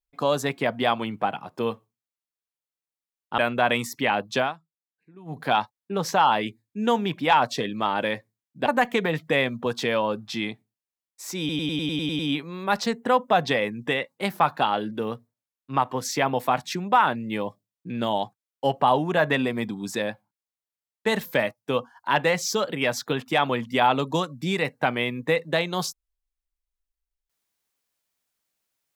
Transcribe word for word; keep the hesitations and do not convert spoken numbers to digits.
Cose che abbiamo imparato. Per andare in spiaggia? Luca, lo sai, non mi piace il mare. Guarda che bel tempo c'è oggi. Sì, ma c'è troppa gente e fa caldo. Ma possiamo farci un bagno? No, ho paura delle meduse. Perfetto, adesso riascoltiamo il dialogo direttamente dai nostri